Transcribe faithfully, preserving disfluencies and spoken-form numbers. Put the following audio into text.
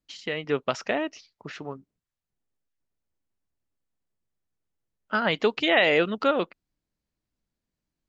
Assiste ainda basquete? Costuma. Ah, então o que é? Eu nunca.